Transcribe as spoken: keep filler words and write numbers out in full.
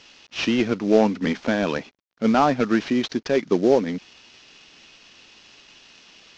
She had warned me fairly, and I had refused to take the warning.